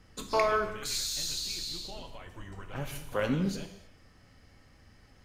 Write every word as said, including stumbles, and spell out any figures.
Sparks. I have friends?